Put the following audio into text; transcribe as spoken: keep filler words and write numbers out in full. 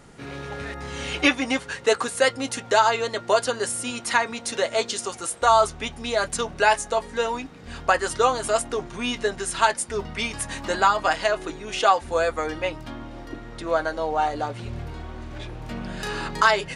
Even if they could set me to die on a bottomless sea, tie me to the edges of the stars, beat me until blood stopped flowing, but as long as I still breathe and this heart still beats, the love I have for you shall forever remain. Do you wanna know why I love you? I,